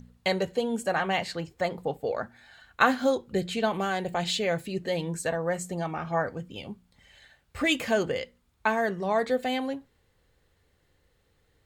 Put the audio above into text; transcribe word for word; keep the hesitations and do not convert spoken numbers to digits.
and the things that I'm actually thankful for. I hope that you don't mind if I share a few things that are resting on my heart with you. Pre-COVID, our larger family,